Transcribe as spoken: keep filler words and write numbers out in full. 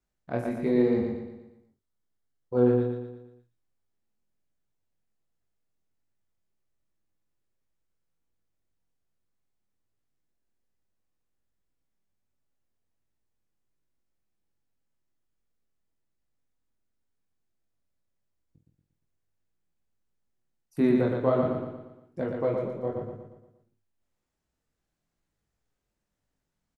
Así que, pues, sí, tal cual, tal cual, tal cual.